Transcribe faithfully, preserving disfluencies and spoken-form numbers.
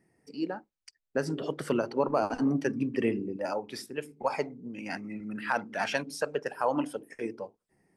تقيله، لازم تحط في الاعتبار بقى ان انت تجيب دريل او تستلف واحد يعني من حد عشان تثبت الحوامل في الحيطه.